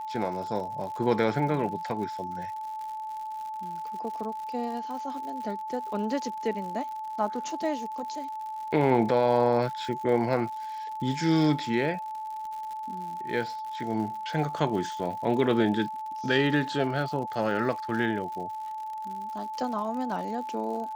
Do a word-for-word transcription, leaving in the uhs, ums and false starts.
있진 않아서 아 그거 내가 생각을 못 하고 있었네. 음, 그거 그렇게 사서 하면 될 듯? 언제 집들인데? 나도 초대해 줄 거지? 응, 나 지금 한 이 주 뒤에 음, 예, 지금 생각하고 있어. 안 그래도 이제 내일쯤 해서 다 연락 돌리려고. 음, 날짜 나오면 알려줘.